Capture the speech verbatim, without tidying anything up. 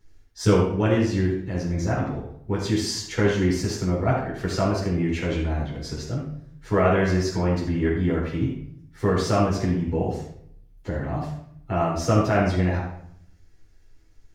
So what is your, as an example, what's your treasury system of record? For some, it's going to be your treasury management system. For others, it's going to be your E R P. For some, it's going to be both. Fair enough. Um, sometimes you're going to have